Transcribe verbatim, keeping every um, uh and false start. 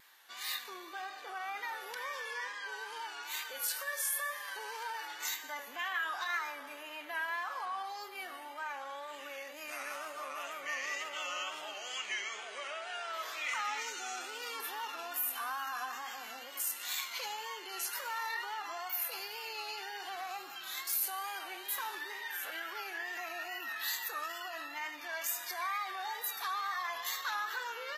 But when I'm with you, it's crystal clear that now I need a whole new world with you. I need a whole new world with you. Unbelievable sights, indescribable feeling, soaring, tumbling, thrilling through an endless diamond sky.